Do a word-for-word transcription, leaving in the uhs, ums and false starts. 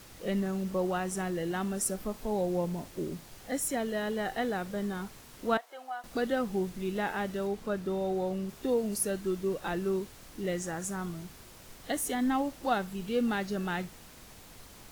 ene ŋu be woazã le lãmesẽfefewɔwɔ me o. Esia le ale elabena woate ŋu akpe ɖe hoʋlila aɖewo ƒe dɔwɔwɔ ŋu to ŋusẽdodo alo le zazã me. Esia na wokpɔa viɖe madzemadze